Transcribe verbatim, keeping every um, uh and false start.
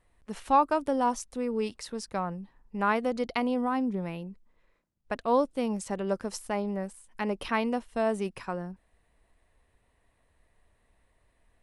The fog of the last three weeks was gone, neither did any rime remain, but all things had a look of sameness and a kind of furzy colour.